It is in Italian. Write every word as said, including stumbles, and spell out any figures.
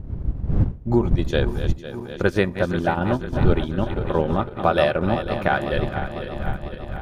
Gurdichev presenta Milano, Torino, Roma, Palermo e Cagliari.